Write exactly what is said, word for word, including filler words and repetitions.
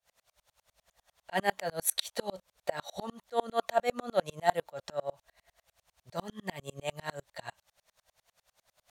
あなたの透き通った本当の食べ物になることをどんなに願うか。